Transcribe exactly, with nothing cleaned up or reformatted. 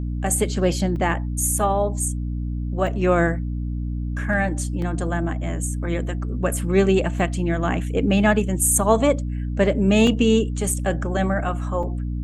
a situation that solves what your current, you know, dilemma is, or your, the, what's really affecting your life. It may not even solve it, but it may be just a glimmer of hope